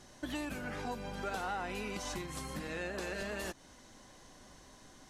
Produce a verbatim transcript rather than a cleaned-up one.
غير الحب أعيش ازاي؟